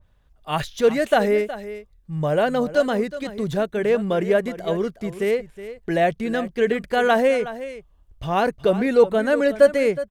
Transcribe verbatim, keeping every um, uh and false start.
आश्चर्यच आहे! मला नव्हतं माहीत की तुझ्याकडे मर्यादित आवृत्तीचे प्लॅटिनम क्रेडिट कार्ड आहे. फार कमी लोकांना मिळतं ते.